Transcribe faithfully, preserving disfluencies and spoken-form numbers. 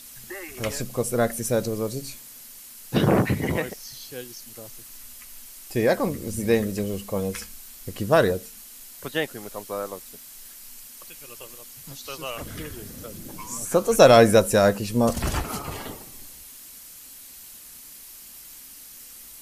Teraz szybko z reakcji sobie trzeba zobaczyć. Siedzi z brasy. Ty, jak on z ideą widział, że już koniec? Jaki wariat. Podziękuj mu tam za elokcję. Ty fioletowy, no to za... Co to za realizacja? Jakiś ma...